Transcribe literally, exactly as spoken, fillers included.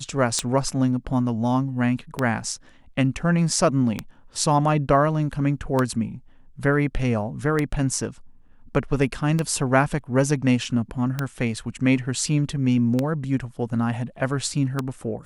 dress rustling upon the long rank grass, and turning suddenly, saw my darling coming towards me, very pale, very pensive, but with a kind of seraphic resignation upon her face which made her seem to me more beautiful than I had ever seen her before.